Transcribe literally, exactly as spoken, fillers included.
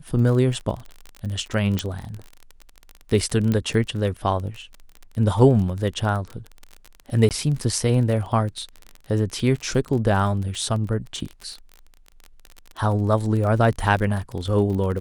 a familiar spot in a strange land. They stood in the church of their fathers, in the home of their childhood, and they seemed to say in their hearts as a tear trickled down their sunburnt cheeks, "How lovely are thy tabernacles, O Lord